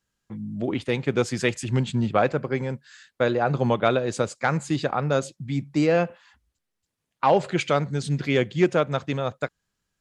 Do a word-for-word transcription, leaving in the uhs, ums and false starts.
wo ich denke, dass sie sechzig München nicht weiterbringen. Bei Leandro Morgalla ist das ganz sicher anders, wie der aufgestanden ist und reagiert hat, nachdem er nach